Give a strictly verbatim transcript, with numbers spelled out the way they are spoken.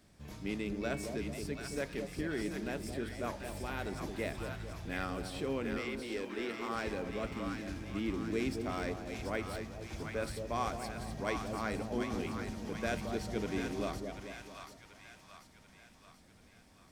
meaning less than six second period, and that's just about flat as it gets. Now it's showing maybe a knee high to lucky knee to waist high, right, the best spots, right tide only, but that's just going to be luck.